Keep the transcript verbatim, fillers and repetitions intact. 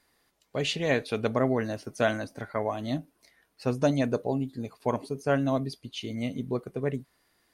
Поощряются добровольное социальное страхование, создание дополнительных форм социального обеспечения и благотворительность.